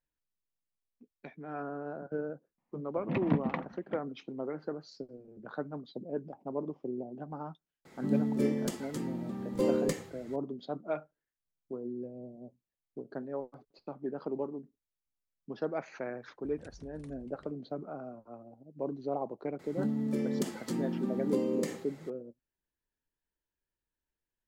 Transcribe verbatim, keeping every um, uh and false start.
إحنا آآ كنا برضه على فكرة مش في المدرسة بس دخلنا مسابقات، ده إحنا برضه في الجامعة عندنا كلية أسنان كانت دخلت برضه مسابقة، وال وكان ليّا واحد صاحبي دخلوا برضه مسابقة في في كلية أسنان، دخلوا مسابقة برضه زي العباقرة كده، بس في أسنان في مجال الطب